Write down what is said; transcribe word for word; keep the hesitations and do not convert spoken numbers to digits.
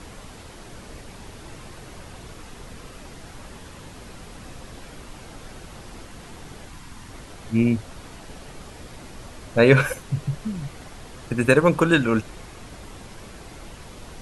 مم. ايوه. انت تقريبا كل اللي قلت